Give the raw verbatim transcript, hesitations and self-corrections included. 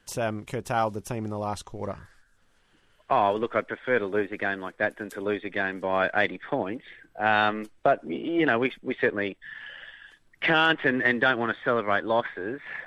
um, curtailed the team in the last quarter? Oh, look, I'd prefer to lose a game like that than to lose a game by eighty points. Um, but, you know, we we certainly can't and, and don't want to celebrate losses.